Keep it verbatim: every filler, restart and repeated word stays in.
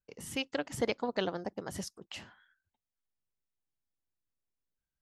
Sí, creo que sería como que la banda que más escucho.